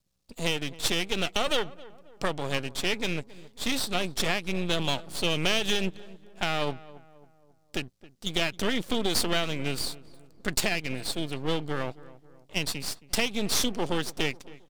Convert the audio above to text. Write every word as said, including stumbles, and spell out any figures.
headed chick and the other purple-headed chick, and she's like jacking them off. So imagine how the, you got three foodies surrounding this protagonist, who's a real girl, and she's taking Super Horse dick